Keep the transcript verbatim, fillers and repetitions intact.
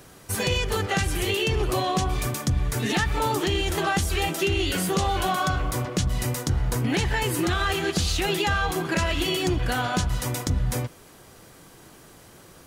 Світу так дзвінко, як молитва, святі слова. Нехай знають, що я українка.